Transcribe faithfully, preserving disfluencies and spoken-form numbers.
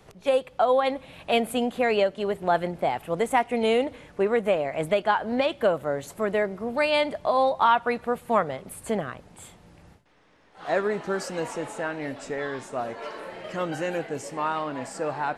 Jake Owen and sing karaoke with Love and Theft. Well, this afternoon we were there as they got makeovers for their Grand Ole Opry performance tonight. Every person that sits down in your chair is like, comes in with a smile and is so happy